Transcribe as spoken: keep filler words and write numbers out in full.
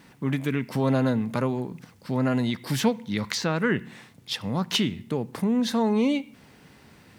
우리들을 구원하는 바로 구원하는 이 구속 역사를 정확히 또 풍성히